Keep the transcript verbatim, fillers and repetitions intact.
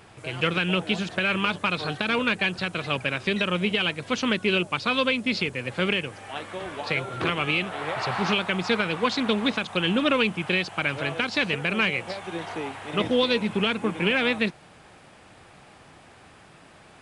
El Jordan no quiso esperar más para saltar a una cancha tras la operación de rodilla a la que fue sometido el pasado veintisiete de febrero. Se encontraba bien y se puso la camiseta de Washington Wizards con el número veintitrés para enfrentarse a Denver Nuggets. No jugó de titular por primera vez desde